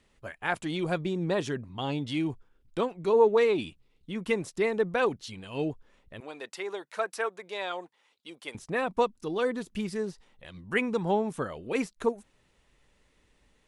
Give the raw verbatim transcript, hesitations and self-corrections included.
But after you have been measured, mind you, don't go away. You can stand about, you know, and when the tailor cuts out the gown, you can snap up the latest pieces and bring them home for a waistcoat.